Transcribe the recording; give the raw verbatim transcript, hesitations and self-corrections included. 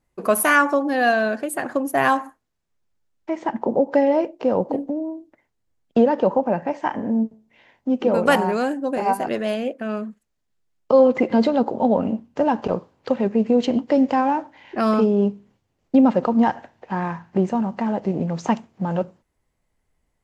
Có sao không hay là khách sạn không sao? Khách sạn cũng ok đấy, kiểu Ừ. cũng ý là kiểu không phải là khách sạn như Vớ kiểu vẩn đúng là không? Không phải khách sạn bé à, bé. Ờ. ừ thì nói chung là cũng ổn, tức là kiểu tôi thấy review trên Booking cao lắm. Ờ. Thì nhưng mà phải công nhận là lý do nó cao là tại vì nó sạch mà nó